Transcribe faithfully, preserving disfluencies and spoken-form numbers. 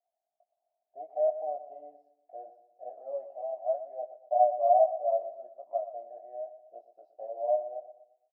Be careful with these because it really can hurt you if it flies off, so I usually put my finger here just to stabilize it.